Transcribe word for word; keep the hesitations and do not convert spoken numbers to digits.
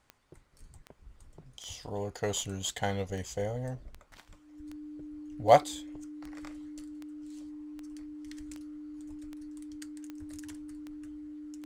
This roller coaster is kind of a failure. What?